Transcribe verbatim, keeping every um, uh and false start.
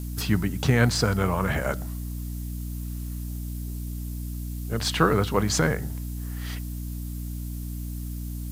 with you, but you can send it on ahead. That's true. That's what he's saying.